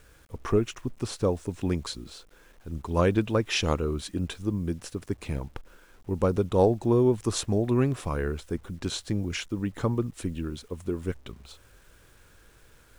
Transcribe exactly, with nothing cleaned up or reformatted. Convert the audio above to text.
approached with the stealth of lynxes, and glided like shadows into the midst of the camp, where by the dull glow of the smouldering fires they could distinguish the recumbent figures of their victims.